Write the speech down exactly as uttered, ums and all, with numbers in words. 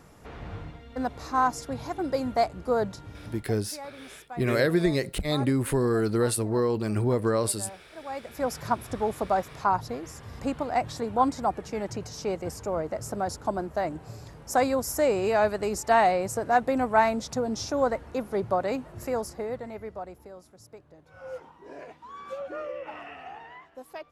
In the past, we haven't been that good. Because, you know, everything it can do for the rest of the world and whoever else is. In a way that feels comfortable for both parties. People actually want an opportunity to share their story. That's the most common thing. So you'll see over these days that they've been arranged to ensure that everybody feels heard and everybody feels respected. The fact